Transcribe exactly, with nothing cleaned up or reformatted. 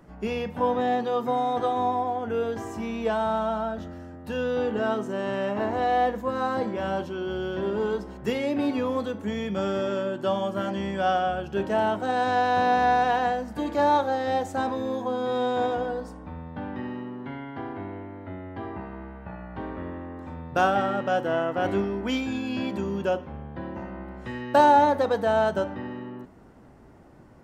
et promènent au vent dans le sillage de leurs ailes voyageuses des millions de plumes dans un nuage de caresses, de caresses amoureuses. Ba ba da va do we do dot ba da ba da dot.